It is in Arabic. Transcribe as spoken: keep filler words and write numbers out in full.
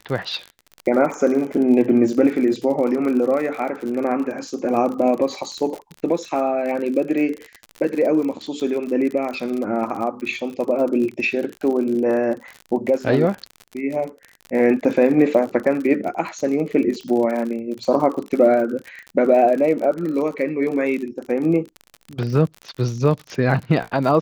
وحشه. كان احسن يوم في بالنسبه لي في الاسبوع هو اليوم اللي رايح عارف ان انا عندي حصه العاب بقى. بصحى الصبح، كنت بصحى يعني بدري بدري قوي مخصوص اليوم ده. ليه بقى؟ عشان اعبي الشنطه بقى بالتيشيرت وال والجزمه اللي ايوه. فيها. آه، انت فاهمني. ف- فكان بيبقى احسن يوم في الاسبوع يعني. بصراحه كنت بقى ببقى نايم قبله اللي هو كانه يوم عيد. انت فاهمني. بالظبط بالظبط يعني انا